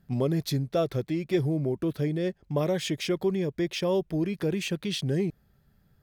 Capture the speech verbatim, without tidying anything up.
મને ચિંતા થતી કે હું મોટો થઈને મારા શિક્ષકોની અપેક્ષાઓ પૂરી કરી શકીશ નહીં.